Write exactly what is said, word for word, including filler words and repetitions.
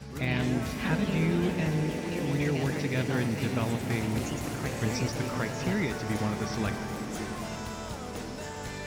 And how did you and Weir work together in developing, for instance, the criteria to be one of the select